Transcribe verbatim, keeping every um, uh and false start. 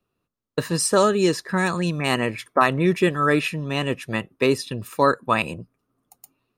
The facility is currently managed by New Generation Management based in Fort Wayne.